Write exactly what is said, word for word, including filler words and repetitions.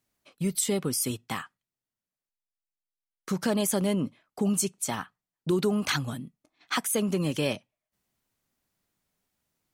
유추해 볼 수 있다. 북한에서는 공직자, 노동당원, 학생 등에게